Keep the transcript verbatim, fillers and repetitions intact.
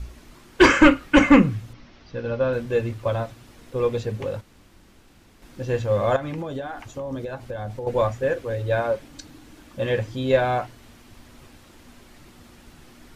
Se trata de, de disparar todo lo que se pueda. Es eso, ahora mismo ya solo me queda esperar. Poco puedo hacer, pues ya energía...